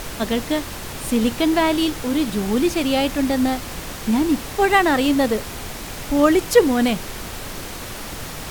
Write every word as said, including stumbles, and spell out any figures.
മകൾക്ക് സിലിക്കൺ വാലിയിൽ ഒരു ജോലി ശരിയായിട്ടുണ്ടെന്ന് ഞാൻ ഇപ്പോഴാണ് അറിയുന്നത്. പൊളിച്ചു മോനെ.